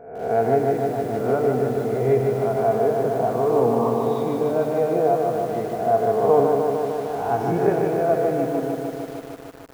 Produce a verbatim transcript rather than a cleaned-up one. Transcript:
Así termina la película.